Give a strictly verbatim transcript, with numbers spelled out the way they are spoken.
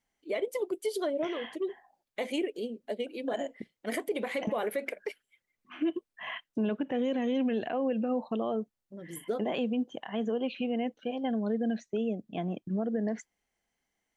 يعني انت ما كنتيش غيرانه؟ قلت له اغير ايه اغير ايه، ما انا انا خدت اللي بحبه على فكره. لو كنت غير هغير من الاول بقى وخلاص. ما بالظبط. لا يا بنتي، عايزه اقول لك في بنات فعلا مريضه نفسيا، يعني المرض النفسي